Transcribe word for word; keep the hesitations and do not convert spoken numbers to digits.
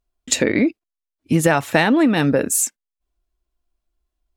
to is our family members.